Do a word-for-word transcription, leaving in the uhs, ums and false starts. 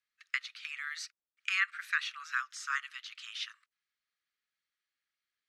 educators, and professionals outside of education.